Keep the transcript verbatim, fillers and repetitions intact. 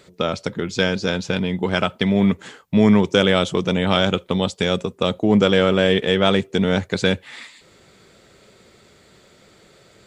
Tästä kyllä se, se, se niin kuin herätti mun, mun uteliaisuuteni ihan ehdottomasti, ja tota, kuuntelijoille ei, ei välittynyt ehkä se